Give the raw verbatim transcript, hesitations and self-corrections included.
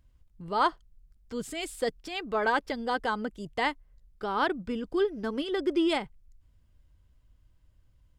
वाह्, तुसें सच्चें बड़ा चंगा कम्म कीता ऐ। कार बिलकुल नमीं लगदी ऐ!